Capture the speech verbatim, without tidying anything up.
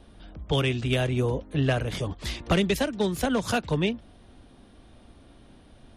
por el diario La Región. Para empezar, Gonzalo Jácome